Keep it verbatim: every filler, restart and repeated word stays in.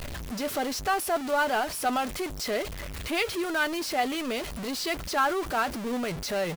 जे फरिश्ता सब द्वारा समर्थित छै, ठेठ यूनानी शैली में दृश्यक चारू कात घूमैत छै।